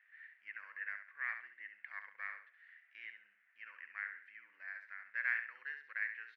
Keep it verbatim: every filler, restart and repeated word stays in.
you know, that I probably didn't talk about in, you know, in my review last time that I noticed, but I just